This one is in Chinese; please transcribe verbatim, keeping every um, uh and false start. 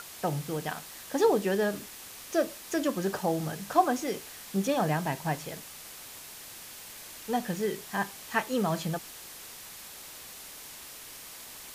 动作这样。可是我觉得这这就不是抠门，抠门是你今天有两百块钱，那可是他他一毛钱都